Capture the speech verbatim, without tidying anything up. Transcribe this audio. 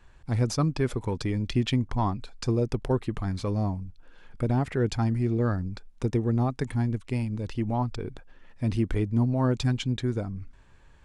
I had some difficulty in teaching Pont to let the porcupines alone, but after a time he learned that they were not the kind of game that he wanted, and he paid no more attention to them.